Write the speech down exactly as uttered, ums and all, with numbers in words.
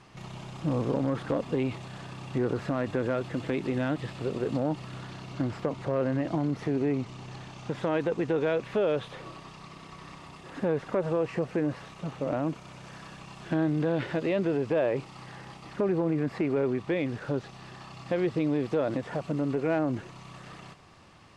Well, I've almost got the, the other side dug out completely now, just a little bit more, and stockpiling it onto the, the side that we dug out first. So there's quite a lot of shuffling of stuff around, and uh, at the end of the day you probably won't even see where we've been, because everything we've done has happened underground.